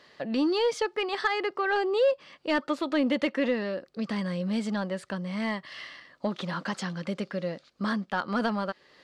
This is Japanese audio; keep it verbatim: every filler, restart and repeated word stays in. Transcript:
離乳食に入る頃にやっと外に出てくるみたいなイメージなんですかね。大きな赤ちゃんが出てくるマンタ、まだまだ